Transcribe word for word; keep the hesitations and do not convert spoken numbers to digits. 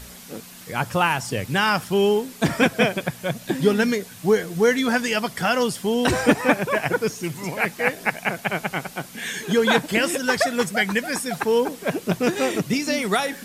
A classic. Nah, fool. Yo, let me. Where Where do you have the avocados, fool? At the supermarket. Yo, your kale selection looks magnificent, fool. These ain't right.